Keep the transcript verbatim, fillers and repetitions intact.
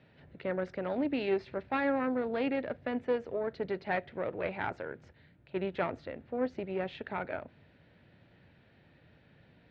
The cameras can only be used for firearm-related offenses or to detect roadway hazards. Katie Johnston for C B S Chicago.